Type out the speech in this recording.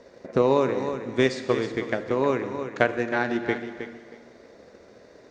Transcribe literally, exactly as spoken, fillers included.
vescovi peccatori, cardinali peccatori,